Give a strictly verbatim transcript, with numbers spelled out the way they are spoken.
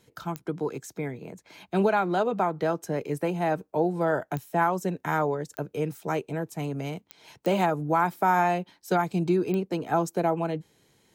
comfortable experience. And what I love about Delta is they have over a thousand hours of in-flight entertainment. They have Wi-Fi, so I can do anything else that I want to